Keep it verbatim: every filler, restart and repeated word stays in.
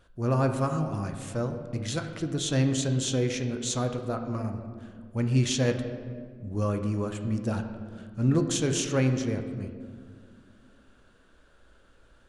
Well, I vow I felt exactly the same sensation at sight of that man when he said, "Why do you ask me that?" and looked so strangely at me.